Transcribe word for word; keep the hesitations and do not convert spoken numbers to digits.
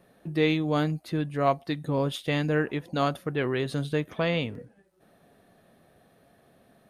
They want to drop the gold standard if not for the reasons they claim.